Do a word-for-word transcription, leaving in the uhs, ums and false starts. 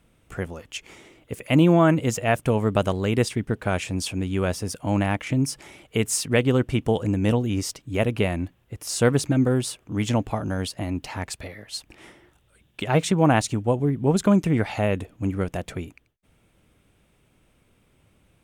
privilege. If anyone is effed over by the latest repercussions from the U S's own actions, it's regular people in the Middle East yet again. It's service members, regional partners, and taxpayers. I actually want to ask you, what were what was going through your head when you wrote that tweet?